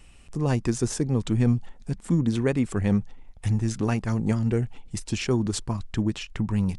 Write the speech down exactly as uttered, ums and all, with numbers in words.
The light is a signal to him that food is ready for him, and his light out yonder is to show the spot to which to bring it.